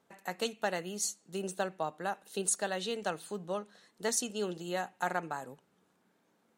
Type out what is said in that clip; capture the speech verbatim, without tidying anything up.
aquell paradís dins del poble fins que la gent del futbol decidí un dia arrambar-ho.